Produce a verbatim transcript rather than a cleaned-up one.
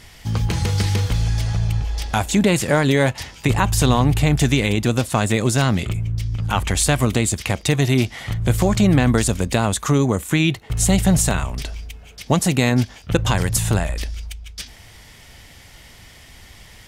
A few days earlier, the Absalon came to the aid of the Faize Ozami. After several days of captivity, the fourteen members of the dhow's crew were freed, safe and sound. Once again, the pirates fled.